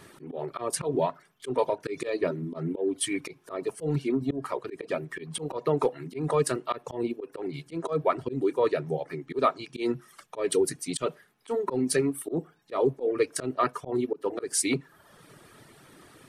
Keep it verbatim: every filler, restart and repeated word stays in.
王亞秋話：中國各地嘅人民冒住極大嘅風險要求佢哋嘅人權，中國當局唔應該鎮壓抗議活動，而應該允許每個人和平表達意見。該組織指出，中共政府有暴力鎮壓抗議活動嘅歷史。